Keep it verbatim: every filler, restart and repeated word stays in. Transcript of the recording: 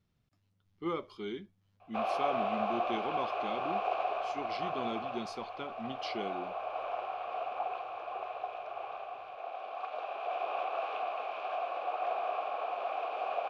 Peu après, une femme d'une beauté remarquable surgit dans la vie d'un certain Mitchell.